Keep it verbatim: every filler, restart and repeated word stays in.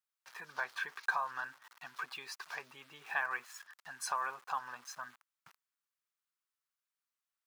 directed by Trip Cullman and produced by Dee Dee Harris and Sorrell Tomlinson.